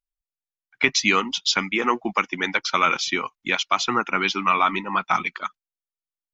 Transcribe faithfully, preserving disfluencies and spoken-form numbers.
Aquests ions s'envien a un compartiment d'acceleració i es passen a través d'una làmina metàl·lica.